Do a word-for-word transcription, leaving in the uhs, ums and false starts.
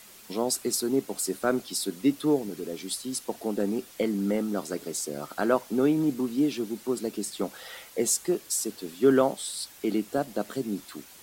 vengeance est sonnée pour ces femmes qui se détournent de la justice pour condamner elles-mêmes leurs agresseurs. Alors, Noémie Bouvier, je vous pose la question. Est-ce que cette violence est l'étape d'après MeToo ?